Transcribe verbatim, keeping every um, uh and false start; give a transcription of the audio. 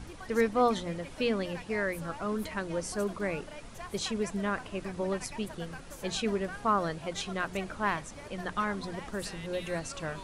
The revulsion of feeling and hearing her own tongue was so great that she was not capable of speaking, and she would have fallen had she not been clasped in the arms of the person who addressed her.